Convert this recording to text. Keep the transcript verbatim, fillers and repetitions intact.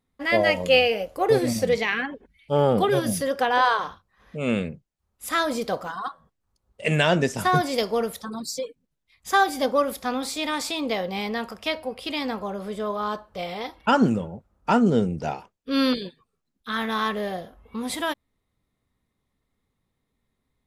なんだっけ、ゴルフするじゃん。うん、ゴルフするから、うん。サウジとかえ、なんでサウジでゴルフ楽しい。サウジでゴルフ楽しいらしいんだよね。なんか結構綺麗なゴルフ場があって。あんのあるんだ。うん。あるある。面白い。